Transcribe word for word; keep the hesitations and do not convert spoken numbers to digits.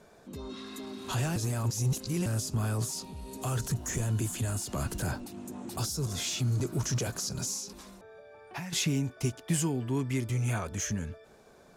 Hayal Zenitli Smiles artık Q N B Finans Bank'ta. Asıl şimdi uçacaksınız. Her şeyin tek düz olduğu bir dünya düşünün.